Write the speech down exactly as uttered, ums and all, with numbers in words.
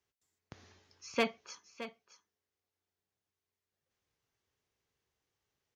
sept, sept.